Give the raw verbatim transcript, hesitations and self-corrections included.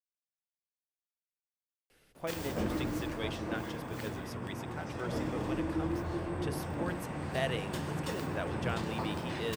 Quite an interesting situation, not just because of some recent controversy, but when it comes to sports betting. Let's get into that with John Levy. He is